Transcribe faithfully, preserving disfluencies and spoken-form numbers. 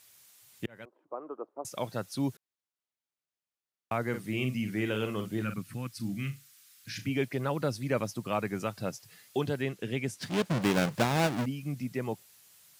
Ja, ganz spannend und das passt auch dazu. Die Frage, wen die Wählerinnen und Wähler bevorzugen, spiegelt genau das wider, was du gerade gesagt hast. Unter den registrierten Wählern, da liegen die Demokraten